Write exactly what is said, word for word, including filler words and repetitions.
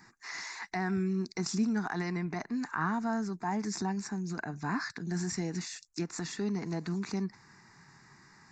Ähm, es liegen noch alle in den Betten, aber sobald es langsam so erwacht, und das ist ja jetzt, jetzt das Schöne in der dunklen